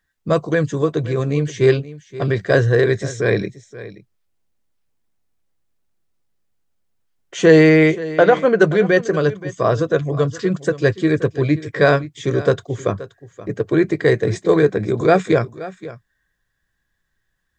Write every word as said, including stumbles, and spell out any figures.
מה קורה עם תשובות הגאונים של המרכז הארץ ישראלי. כשאנחנו מדברים בעצם על התקופה הזאת, אנחנו גם צריכים קצת להכיר את הפוליטיקה של אותה תקופה. את הפוליטיקה, את ההיסטוריה, את הגיאוגרפיה.